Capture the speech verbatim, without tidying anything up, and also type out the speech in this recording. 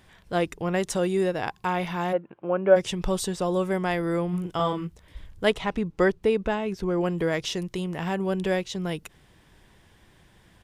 Like, when I tell you that I had One Direction posters all over my room, um, like, happy birthday bags were One Direction themed. I had One Direction, like,